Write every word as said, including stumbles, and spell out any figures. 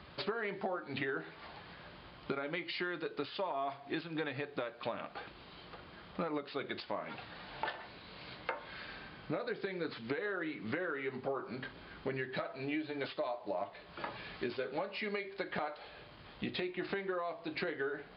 It's very important here that I make sure that the saw isn't going to hit that clamp. That looks like it's fine. Another thing that's very, very important when you're cutting using a stop block is that once you make the cut, you take your finger off the trigger